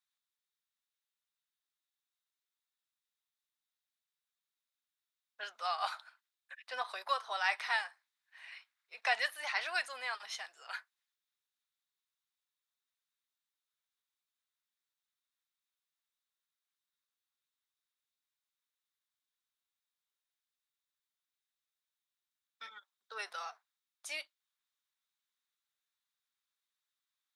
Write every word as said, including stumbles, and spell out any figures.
是的，真的回过头来看，感觉自己还是会做那样的选择。对的，其